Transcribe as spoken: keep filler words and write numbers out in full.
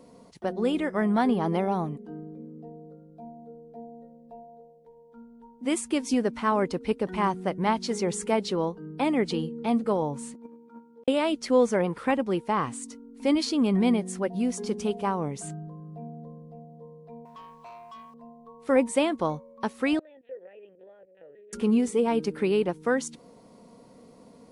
but later earn money on their own. This gives you the power to pick a path that matches your schedule, energy, and goals. A I tools are incredibly fast, finishing in minutes what used to take hours. For example, a freelancer writing blog posts can use A I to create a first